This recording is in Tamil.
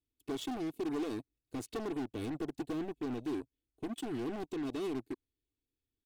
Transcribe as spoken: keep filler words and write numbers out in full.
ஸ்பெஷல் ஆஃபர்களை கஸ்டமர்கள் பயன்படுத்திக்காம போனது கொஞ்சம் ஏமாத்தமா தான் இருக்கு.